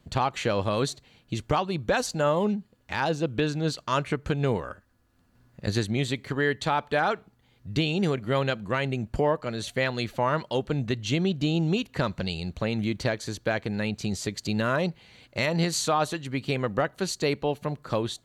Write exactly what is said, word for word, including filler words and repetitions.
talk show host. He's probably best known as a business entrepreneur. As his music career topped out, Dean, who had grown up grinding pork on his family farm, opened the Jimmy Dean Meat Company in Plainview, Texas back in nineteen sixty-nine, and his sausage became a breakfast staple from coast